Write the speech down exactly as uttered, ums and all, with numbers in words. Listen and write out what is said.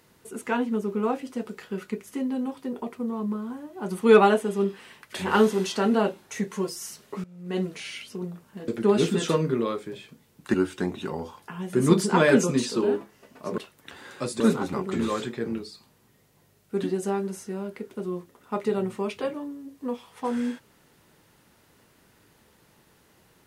Es ist gar nicht mehr so geläufig, der Begriff. Gibt es den denn noch, den Otto Normal? Also früher war das ja so ein, keine Ahnung, so ein Standardtypus Mensch. So ein halt der Begriff Durchschnitt. Ist schon geläufig. Der Begriff denke ich auch. Benutzt man jetzt nicht so. Aber also das ist ein die Leute kennen das. Würdet ihr sagen, dass es ja gibt? Also habt ihr da eine Vorstellung noch von...